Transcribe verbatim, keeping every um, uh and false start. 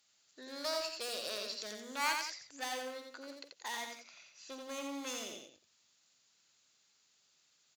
Lucy is not very good at swimming.